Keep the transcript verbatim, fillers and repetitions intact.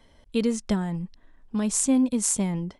It is done. My sin is sinned.